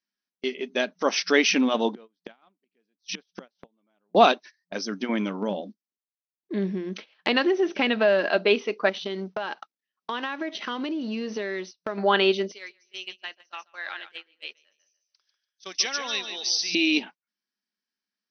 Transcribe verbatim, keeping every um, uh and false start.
it, it, that frustration level goes down because it's just stressful no matter what as they're doing their role. Mm-hmm. I know this is kind of a, a basic question, but on average, how many users from one agency are you seeing inside the software on a daily basis? So generally we'll see